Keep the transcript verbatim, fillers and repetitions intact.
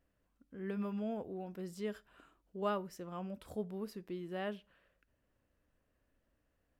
le moment où on peut se dire « Waouh, c'est vraiment trop beau ce paysage ».